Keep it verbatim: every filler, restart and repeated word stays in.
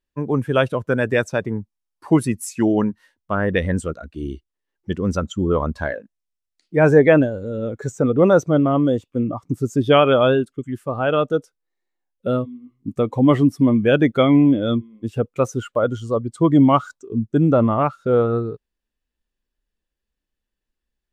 und vielleicht auch deiner derzeitigen Position bei der Hensoldt A G mit unseren Zuhörern teilen? Ja, sehr gerne. Äh, Christian Ladurner ist mein Name. Ich bin achtundvierzig Jahre alt, glücklich verheiratet. Ähm, da kommen wir schon zu meinem Werdegang. Ähm, ich habe klassisch bayerisches Abitur gemacht und bin danach äh,